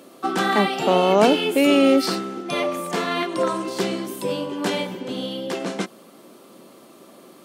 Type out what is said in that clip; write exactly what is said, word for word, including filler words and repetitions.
Apple fish.